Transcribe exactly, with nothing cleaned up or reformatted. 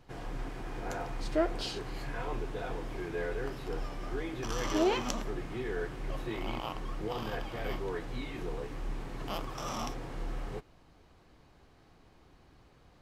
Wow. Stretch. Just pounded that one through there. There's the greens and regulations for the year. You can see he won that category easily.